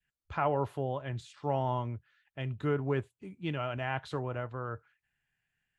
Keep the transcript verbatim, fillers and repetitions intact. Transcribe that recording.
powerful and strong and good with, you know, an axe or whatever,